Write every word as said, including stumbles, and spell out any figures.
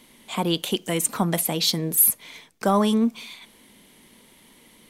How do you keep those conversations going?